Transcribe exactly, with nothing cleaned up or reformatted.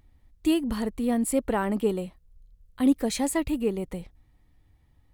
कित्येक भारतीयांचे प्राण गेले आणि कशासाठी गेले ते.